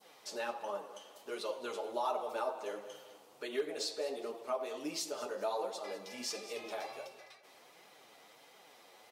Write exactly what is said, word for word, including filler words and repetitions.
Snap-on. There's a, there's a lot of them out there, but you're going to spend, you know, probably at least one hundred dollars on a decent impact gun.